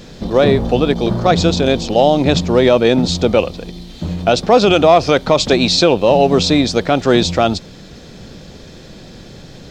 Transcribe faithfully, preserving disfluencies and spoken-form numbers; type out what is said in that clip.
Grave political crisis in its long history of instability. As President Arthur Costa e Silva oversees the country's trans